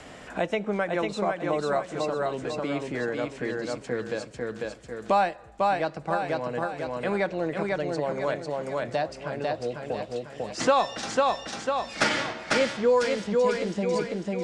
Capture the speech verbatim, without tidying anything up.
I think we might be able to swap the motor out for something a little bit beefier. It upgrades a fair bit, fair bit, fair bit. But, but, we got the part we wanted, and we got to learn a couple things along the way. Along the way. That's kind of the whole point. So, so, so, if you're into taking things